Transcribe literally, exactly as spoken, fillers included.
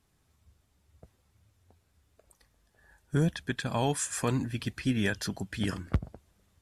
Hört bitte auf, von Wikipedia zu kopieren.